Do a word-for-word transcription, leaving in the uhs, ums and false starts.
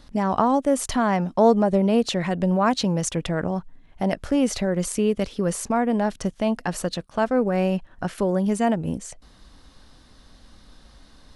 Now all this time, Old Mother Nature had been watching Mister Turtle, and it pleased her to see that he was smart enough to think of such a clever way of fooling his enemies.